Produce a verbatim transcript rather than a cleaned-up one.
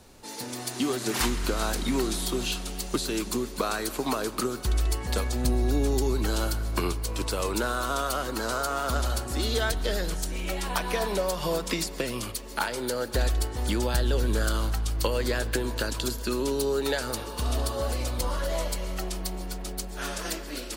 You was a good guy, you was social. We say goodbye for my blood. Tabuna, tutaonana. See again, I cannot hold this pain. I know that you alone now. All your dreams come to do now.